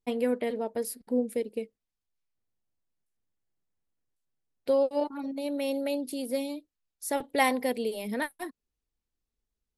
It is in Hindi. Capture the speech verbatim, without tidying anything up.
आएंगे होटल वापस घूम फिर के। तो हमने मेन मेन चीजें सब प्लान कर लिए हैं, है ना।